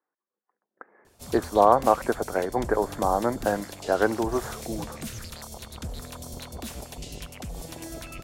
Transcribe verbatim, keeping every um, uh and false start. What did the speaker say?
Es war nach der Vertreibung der Osmanen ein herrenloses Gut.